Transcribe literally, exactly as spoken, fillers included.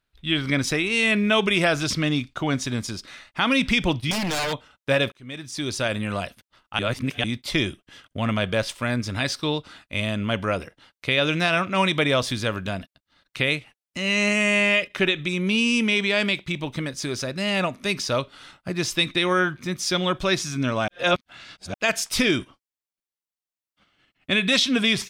You're going to say, eh, nobody has this many coincidences. How many people do you know that have committed suicide in your life? I think you too. One of my best friends in high school and my brother. Okay, other than that, I don't know anybody else who's ever done it. Okay, eh, could it be me? Maybe I make people commit suicide. Eh, I don't think so. I just think they were in similar places in their life. That's two. In addition to these